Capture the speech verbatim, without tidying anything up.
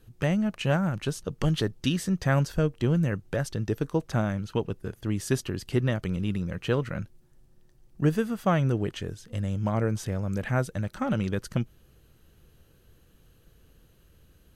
bang-up job. Just a bunch of decent townsfolk doing their best in difficult times, what with the three sisters kidnapping and eating their children. Revivifying the witches in a modern Salem that has an economy that's com-